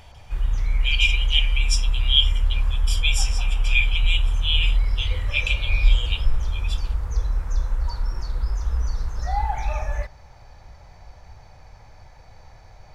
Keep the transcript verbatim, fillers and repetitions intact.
Natural enemies of the moth include species of taconid fly and Echinophyllum wasp.